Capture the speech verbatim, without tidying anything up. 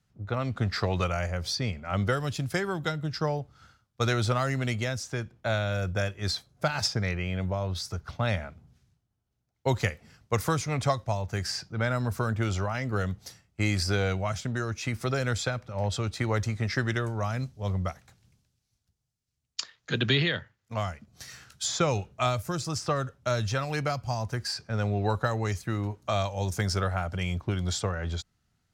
gun control that I have seen. I'm very much in favor of gun control, but there was an argument against it uh, that is fascinating and involves the Klan. Okay, but first we're going to talk politics. The man I'm referring to is Ryan Grim. He's the Washington bureau chief for The Intercept, also a T Y T contributor. Ryan, welcome back. Good to be here. All right. So uh, first, let's start uh, generally about politics, and then we'll work our way through uh, all the things that are happening, including the story I just